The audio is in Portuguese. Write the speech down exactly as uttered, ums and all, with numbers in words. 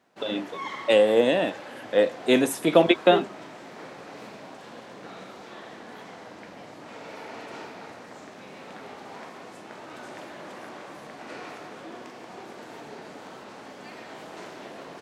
É, é, eles ficam bicando.